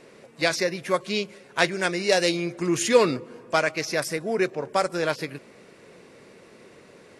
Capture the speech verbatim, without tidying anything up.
Ya se ha dicho aquí, hay una medida de inclusión para que se asegure por parte de la Secretaría